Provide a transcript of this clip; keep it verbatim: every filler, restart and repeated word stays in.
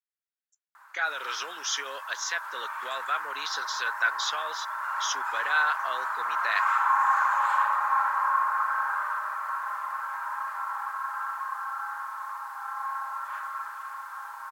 Cada resolució, excepte l'actual, va morir sense tan sols superar el comitè.